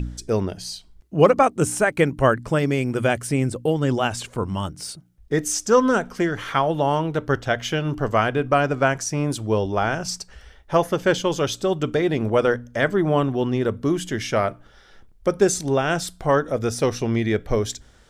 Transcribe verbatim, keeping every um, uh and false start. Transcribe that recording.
illness. What about the second part, claiming the vaccines only last for months? It's still not clear how long the protection provided by the vaccines will last. Health officials are still debating whether everyone will need a booster shot. But this last part of the social media post